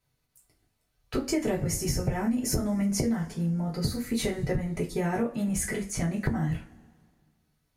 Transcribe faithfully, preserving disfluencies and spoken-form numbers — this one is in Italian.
Tutti e tre questi sovrani sono menzionati in modo sufficientemente chiaro in iscrizioni Khmer.